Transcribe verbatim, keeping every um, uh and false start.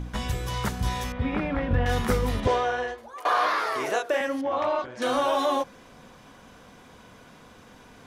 We remember what? Get up and walk, don't.